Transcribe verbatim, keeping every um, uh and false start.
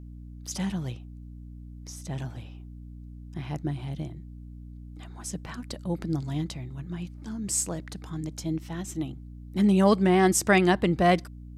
Steadily, steadily, I had my head in and was about to open the lantern when my thumb slipped upon the tin fastening, and the old man sprang up in bed,